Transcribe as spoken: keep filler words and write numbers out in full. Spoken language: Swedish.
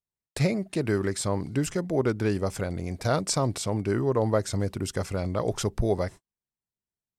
tänker du liksom, du ska både driva förändring internt samtidigt som du och de verksamheter du ska förändra också påverkar